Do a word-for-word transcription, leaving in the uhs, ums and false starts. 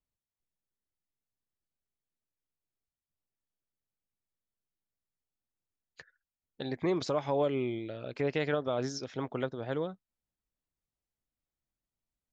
الاثنين بصراحه. هو ال- كده كده كده عبد العزيز افلام كلها بتبقى حلوه.